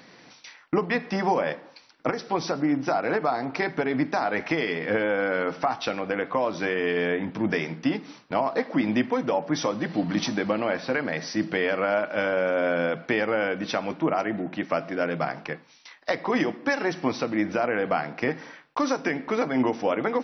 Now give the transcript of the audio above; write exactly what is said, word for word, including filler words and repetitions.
L'obiettivo è responsabilizzare le banche per evitare che eh, facciano delle cose imprudenti, no? E quindi poi dopo i soldi pubblici debbano essere messi per, eh, per diciamo, turare i buchi fatti dalle banche. Ecco, io per responsabilizzare le banche cosa, te- cosa vengo fuori? Vengo